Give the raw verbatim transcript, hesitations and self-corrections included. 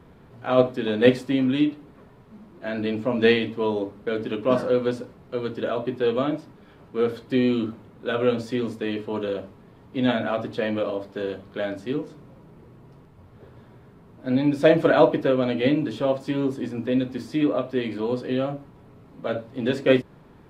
out to the next steam lead, and then from there it will go to the crossovers over to the L P turbines with two labrum seals there for the inner and outer chamber of the gland seals. And then the same for the L P turbine again. The shaft seals is intended to seal up the exhaust area, but in this case